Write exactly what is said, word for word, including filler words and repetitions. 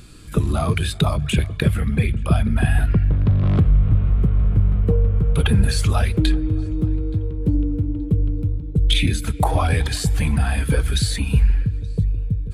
the loudest object ever made by man. But in this light, she is the quietest thing I have ever seen.